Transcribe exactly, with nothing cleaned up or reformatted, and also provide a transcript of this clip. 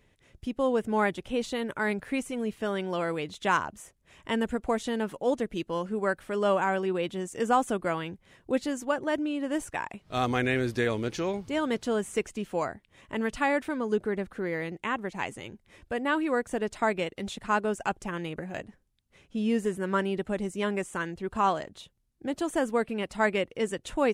People with more education are increasingly filling lower-wage jobs, and the proportion of older people who work for low hourly wages is also growing, which is what led me to this guy. Uh, my name is Dale Mitchell. Dale Mitchell is sixty-four and retired from a lucrative career in advertising, but now he works at a Target in Chicago's Uptown neighborhood. He uses the money to put his youngest son through college. Mitchell says working at Target is a choice